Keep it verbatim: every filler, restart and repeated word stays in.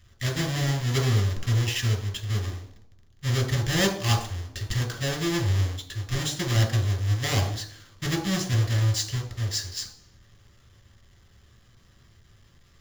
Every man in the room put his shirt into the room. They were compelled often to take hold of the rooms to boost the record of their logs or to boost them down steep places.